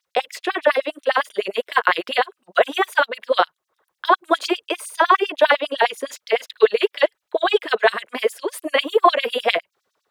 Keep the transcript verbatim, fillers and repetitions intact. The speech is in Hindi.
एक्स्ट्रा ड्राइविंग क्लास लेने का आइडिया बढ़िया साबित हुआ। अब मुझे इस सारे ड्राइविंग लाइसेंस टेस्ट को लेकर कोई घबराहट महसूस नहीं हो रही है।